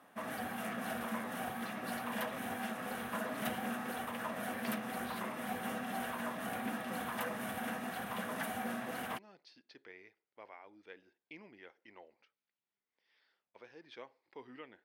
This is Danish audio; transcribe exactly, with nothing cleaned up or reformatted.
Tid tilbage var vareudvalget endnu mere enormt. Og hvad havde de så på hylderne